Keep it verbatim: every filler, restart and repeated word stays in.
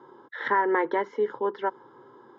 خرمگسی خود را